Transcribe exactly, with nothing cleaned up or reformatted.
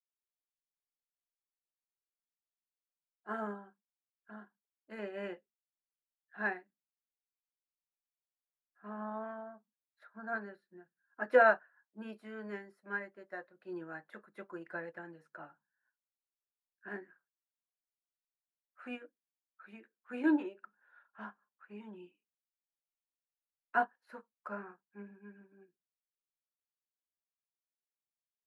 ああ、あ、ええええ。はい。はあ、そうなんですね。あ、じゃあ、にじゅうねん住まれてた時にはちょくちょく行かれたんですか？はい。冬冬冬に行くあ、冬に。あ、そっか。うんうんうん。